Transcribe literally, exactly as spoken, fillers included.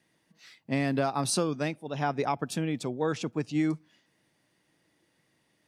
And uh, I'm so thankful to have the opportunity to worship with you.